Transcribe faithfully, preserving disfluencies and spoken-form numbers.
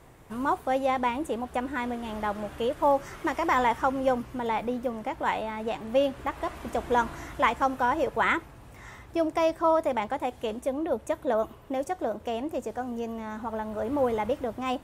Móc với giá bán chỉ một trăm hai mươi nghìn đồng một ký khô, mà các bạn lại không dùng mà lại đi dùng các loại dạng viên đắt gấp chục lần, lại không có hiệu quả. Dùng cây khô thì bạn có thể kiểm chứng được chất lượng, nếu chất lượng kém thì chỉ cần nhìn hoặc là ngửi mùi là biết được ngay.